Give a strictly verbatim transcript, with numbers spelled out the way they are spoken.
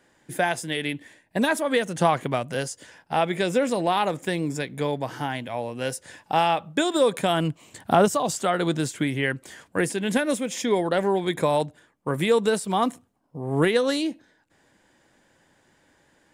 fascinating. And that's why we have to talk about this, uh, because there's a lot of things that go behind all of this. Uh, Bill Bilkun, uh, this all started with this tweet here, where he said, Nintendo Switch two, or whatever it will be called, revealed this month? Really?